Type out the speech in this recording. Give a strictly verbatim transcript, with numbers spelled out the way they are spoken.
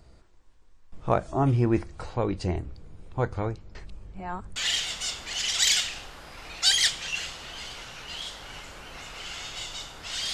Hi, I'm here with Chloe Tan. Hi, Chloe. Yeah.